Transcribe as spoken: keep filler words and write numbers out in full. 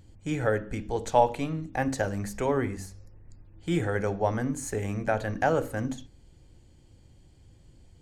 He heard people talking and telling stories. He heard a woman saying that an elephant